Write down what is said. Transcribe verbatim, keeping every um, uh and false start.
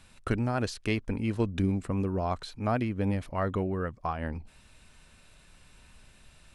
could not escape an evil doom from the rocks, not even if Argo were of iron.